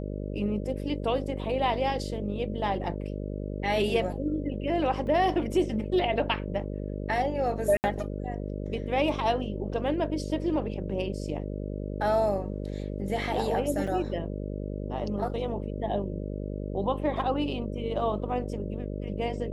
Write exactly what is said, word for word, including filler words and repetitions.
ان طفل بتقعدي تتحايلي عليه عشان يبلع الاكل. هي ايوه بتنزل كده لوحدها بتتبلع لوحدها. ايوه بالظبط. بتريح قوي، وكمان ما فيش طفل ما بيحبهاش يعني. اه دي لا حقيقة وهي بصراحة. مفيدة. لا اه الملوخية مفيدة قوي. وبفرح قوي انت اه طبعا انت بتجيبي الجاهزة